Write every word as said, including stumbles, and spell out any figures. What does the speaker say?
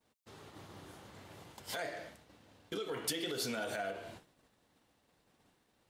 Hey, you look ridiculous in that hat.